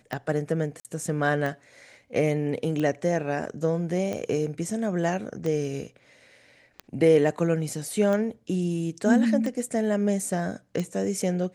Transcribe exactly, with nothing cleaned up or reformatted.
aparentemente esta semana en Inglaterra, donde eh, empiezan a hablar de, de la colonización y toda la gente Ujú. que está en la mesa está diciendo